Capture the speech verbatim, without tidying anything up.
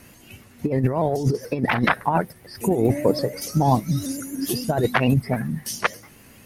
He enrolled in an art school for six months to study painting.